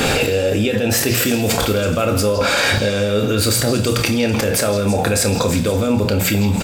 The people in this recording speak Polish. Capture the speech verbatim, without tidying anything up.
jeden z tych filmów, które bardzo zostały dotknięte całym okresem covidowym, bo ten film